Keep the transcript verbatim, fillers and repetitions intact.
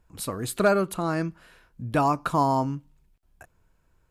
I'm sorry, stratotime dot com.